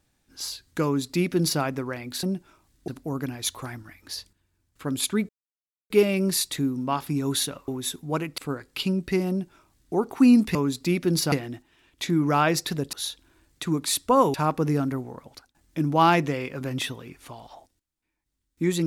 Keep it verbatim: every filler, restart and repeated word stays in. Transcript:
goes deep inside the ranks of organized crime rings. From street gangs to mafiosos, what it for a kingpin or queenpin goes deep inside to rise to the top, to expose the top of the underworld and why they eventually fall. Using